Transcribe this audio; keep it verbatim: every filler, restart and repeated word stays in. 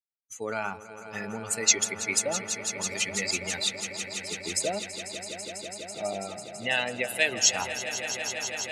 φορά ε, μονοθέσιο στην πίστα, μονοθέσιο μιας γενιάς στην πίστα. Μια ενδιαφέρουσα